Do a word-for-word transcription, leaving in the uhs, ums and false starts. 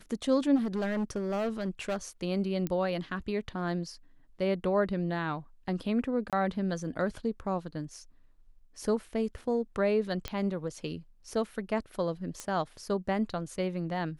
If the children had learned to love and trust the Indian boy in happier times, they adored him now, and came to regard him as an earthly providence. So faithful, brave, and tender was he, so forgetful of himself, so bent on saving them.